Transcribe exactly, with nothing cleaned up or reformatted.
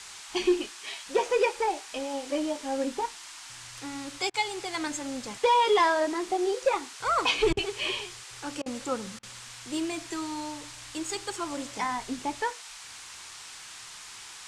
Ya sé, ya sé. Eh, ¿bebida favorita? Mm, té caliente de manzanilla. Té helado de manzanilla. Oh. Ok, mi turno. Dime tu insecto favorito. Ah, ¿insecto?